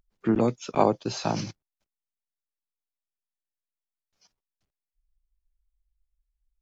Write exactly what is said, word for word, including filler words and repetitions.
blots out the sun.